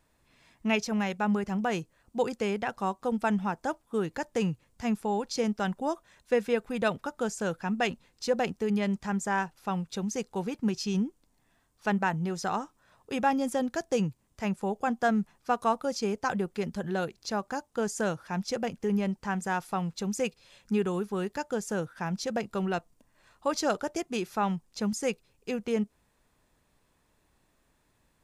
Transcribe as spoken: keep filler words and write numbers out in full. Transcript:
Ngay trong ngày ba mươi tháng bảy, Bộ Y tế đã có công văn hỏa tốc gửi các tỉnh, thành phố trên toàn quốc về việc huy động các cơ sở khám bệnh, chữa bệnh tư nhân tham gia phòng chống dịch covid mười chín. Văn bản nêu rõ, Ủy ban Nhân dân các tỉnh, thành phố quan tâm và có cơ chế tạo điều kiện thuận lợi cho các cơ sở khám chữa bệnh tư nhân tham gia phòng chống dịch như đối với các cơ sở khám chữa bệnh công lập, hỗ trợ các thiết bị phòng chống dịch, ưu tiên